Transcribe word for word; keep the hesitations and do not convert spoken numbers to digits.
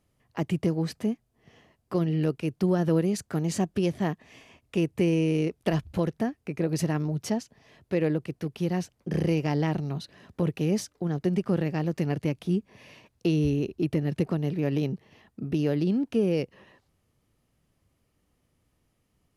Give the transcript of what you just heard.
a ti te guste, con lo que tú adores, con esa pieza que te transporta, que creo que serán muchas, pero lo que tú quieras regalarnos, porque es un auténtico regalo tenerte aquí y, y tenerte con el violín. Violín que